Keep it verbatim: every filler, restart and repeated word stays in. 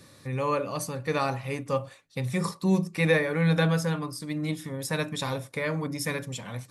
اللي هو الأثر كده على الحيطة، كان في خطوط كده يقولوا لنا ده مثلا منسوب النيل في سنة مش عارف كام، ودي سنة مش عارف